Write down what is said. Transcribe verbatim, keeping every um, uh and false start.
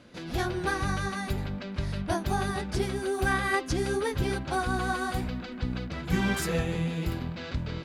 You're mine, but what do I do with you, boy? You take